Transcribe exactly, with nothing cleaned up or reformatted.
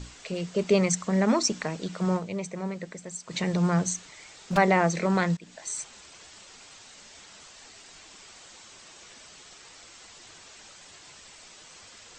que, que tienes con la música y como en este momento que estás escuchando más baladas románticas.